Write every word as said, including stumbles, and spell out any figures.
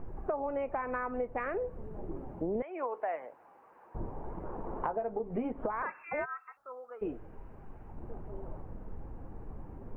तो होने का नाम निशान नहीं होता है। अगर बुद्धि स्वास्थ्य हो गई